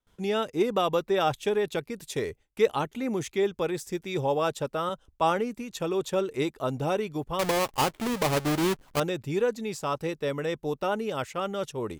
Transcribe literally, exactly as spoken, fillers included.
કલિફોર્નિયા એ બાબતે આશ્ચર્યચકિત છે કે આટલી મુશ્કેલ પરિસ્થિતિ હોવા છતાં પાણીથી છલોછલ એક અંધારી ગુફામાં આટલી બહાદુરી અને ધીરજની સાથે તેમણે પોતાની આશા ન છોડી.